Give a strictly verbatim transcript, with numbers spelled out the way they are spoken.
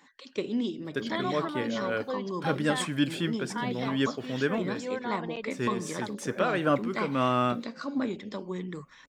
Cái kỷ niệm mà Peut-être chúng que ta moi dành qui ai, cho heu, cái con người pas của chúng bien ta, suivi le những film niềm parce qu'il hay m'ennuyait đó, profondément, thì nó mais sẽ là một cái c'est phần gì đó c'est trong cuộc c'est pas đời mà arrivé un chúng peu ta comme un chúng ta không bao giờ chúng ta quên được.